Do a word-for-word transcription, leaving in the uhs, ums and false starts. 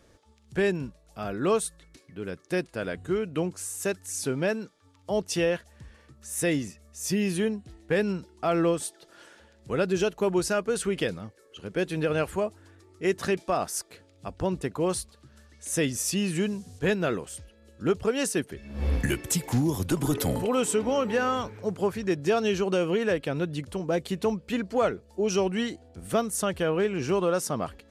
Penn à Lost, de la tête à la queue, donc sept semaines entières. Six seasons, Penn à Lost. Voilà déjà de quoi bosser un peu ce week-end. Hein. Je répète une dernière fois. Et très Pâques à Pentecost, Six seasons, Penn à Lost. Le premier, c'est fait. Le petit cours de breton. Pour le second, eh bien, on profite des derniers jours d'avril avec un autre dicton bah, qui tombe pile poil. Aujourd'hui, vingt-cinq avril, jour de la Saint-Marc.